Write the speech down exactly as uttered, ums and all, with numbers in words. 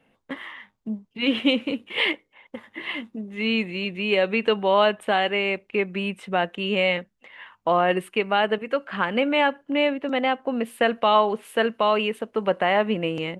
जी जी जी जी, अभी तो बहुत सारे के बीच बाकी हैं। और इसके बाद अभी तो खाने में आपने, अभी तो मैंने आपको मिसल पाव, उसल पाव, ये सब तो बताया भी नहीं